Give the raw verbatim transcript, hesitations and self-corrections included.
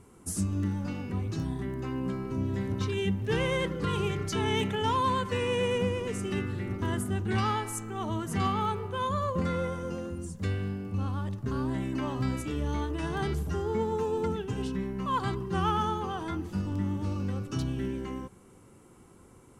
She bid me take love easy as the grass grows on the hills. But I was young and foolish, and now I'm full of tears.